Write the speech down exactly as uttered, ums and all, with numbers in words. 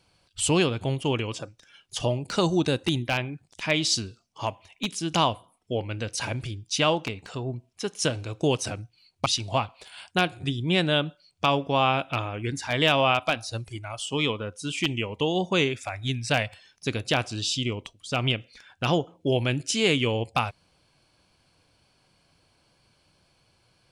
所有的工作流程，从客户的订单开始，好，一直到我们的产品交给客户，这整个过程形化。那里面呢，包括、呃、原材料啊、半成品啊，所有的资讯流都会反映在这个价值溪流图上面。然后我们借由把